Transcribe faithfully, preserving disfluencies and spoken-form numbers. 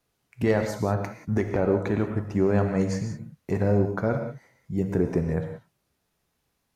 Gersbach declaró que el objetivo de Amazing era educar y entretener.